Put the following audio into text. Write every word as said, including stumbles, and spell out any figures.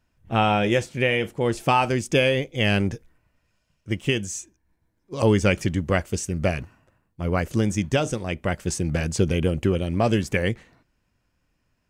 Uh, yesterday, of course, Father's Day, and the kids always like to do breakfast in bed. My wife, Lindsay, doesn't like breakfast in bed, so they don't do it on Mother's Day.